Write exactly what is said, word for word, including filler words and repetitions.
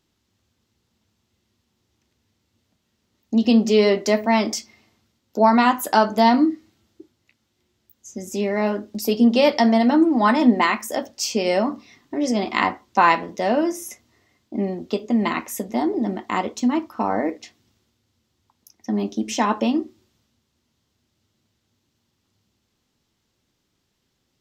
You can do different formats of them. So zero, so you can get a minimum of one and max of two. I'm just going to add five of those and get the max of them, and then add it to my cart. So I'm going to keep shopping.